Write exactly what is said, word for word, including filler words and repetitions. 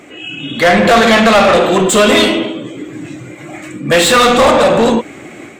గంటల గంటలు అక్కడ కూర్చొని మెషలతో డబ్బు